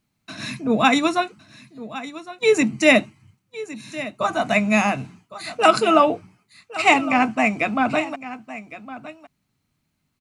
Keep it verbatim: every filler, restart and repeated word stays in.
หนูอายุสักหนูอายุสักยี่สิบเจ็ด ยี่สิบเจ็ดก็จะแต่งงานแล้วคือเราแพลนงานแต่งกันมาตั้งงานแต่งกันมาตั้ง